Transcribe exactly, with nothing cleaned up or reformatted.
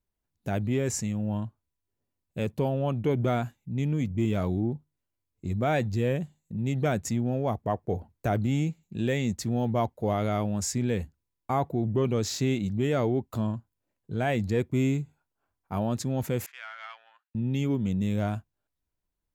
tàbí ẹ̀sìn wọn. Ẹ̀tọ́ wọn dọ́gba nínú ìgbéyàwó, ìbáà jẹ́ nígbà tí wọ́n wà papọ̀ tàbí lẹ́yìn tí wọ́n bá kọ ara wọn sílẹ̀. A kò gbọdọ̀ ṣe ìgbéyàwó kan láì jẹ́ pé àwọn tí wọ́n fẹ́ fẹ́ ara wọn ní òmìnira